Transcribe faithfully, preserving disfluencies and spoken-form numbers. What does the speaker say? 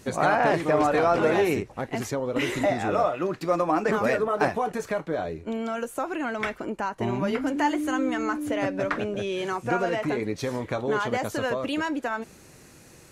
Eh, stiamo arrivando lì. Anche se siamo veramente in chiusura. Eh, allora, l'ultima domanda è quella. Domanda, eh. Quante scarpe hai? Non lo so perché non le ho mai contate, non mm. voglio contarle, se no mi ammazzerebbero, quindi no. Però dove vabbè, le tieni? C'è un cavoce, no, adesso prima abitavamo